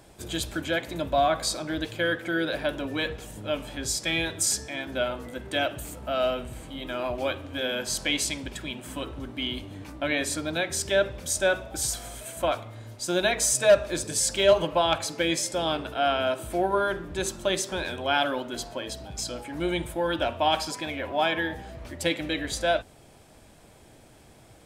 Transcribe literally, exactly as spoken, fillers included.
Just projecting a box under the character that had the width of his stance and um, the depth of, you know, what the spacing between foot would be. Okay, so the next step, step is, fuck. So the next step is to scale the box based on uh, forward displacement and lateral displacement. So if you're moving forward, that box is gonna get wider. If you're taking bigger steps,